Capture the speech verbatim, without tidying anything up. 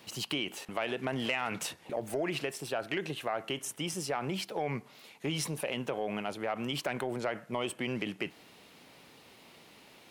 richtig geht, weil man lernt. Obwohl ich letztes Jahr glücklich war, geht es dieses Jahr nicht um Riesenveränderungen. Also wir haben nicht angerufen und gesagt, neues Bühnenbild bitte.